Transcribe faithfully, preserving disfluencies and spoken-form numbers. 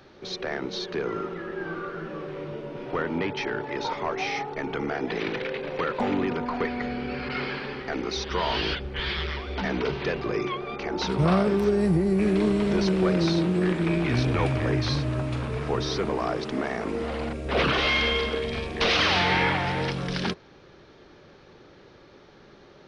Stand still. Where nature is harsh and demanding, where only the quick and the strong and the deadly can survive. This place is no place for civilized man.